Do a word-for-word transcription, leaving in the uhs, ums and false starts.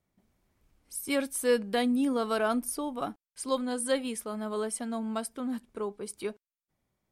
Сердце Данила Воронцова словно зависло на волосяном мосту над пропастью.